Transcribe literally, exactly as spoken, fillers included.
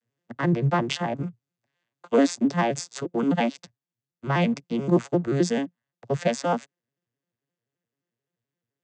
an den Bandscheiben. Größtenteils zu Unrecht, meint Ingo Froboese, Professor